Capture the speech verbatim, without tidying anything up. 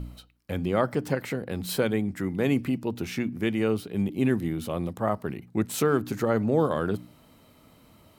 and the architecture and setting drew many people to shoot videos and interviews on the property, which served to drive more artists